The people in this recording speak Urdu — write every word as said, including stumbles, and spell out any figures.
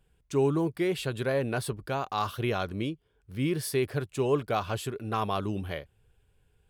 چولوں کے شجرۂ نسب کا آخری آدمی ویر سیکھر چول کا حشر نامعلوم ہے۔